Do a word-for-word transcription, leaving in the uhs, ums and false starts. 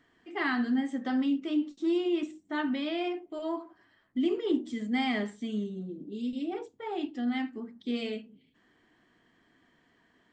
Complicado, né? Você também tem que saber pôr limites, né? Assim, e respeito, né? Porque